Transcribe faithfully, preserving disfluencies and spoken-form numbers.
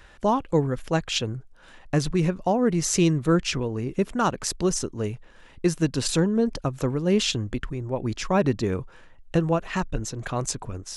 Thought or reflection, as we have already seen virtually, if not explicitly, is the discernment of the relation between what we try to do and what happens in consequence.